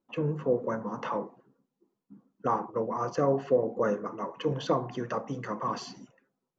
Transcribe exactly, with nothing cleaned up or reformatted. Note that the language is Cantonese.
中貨櫃碼頭南路亞洲貨櫃物流中心要搭邊架巴士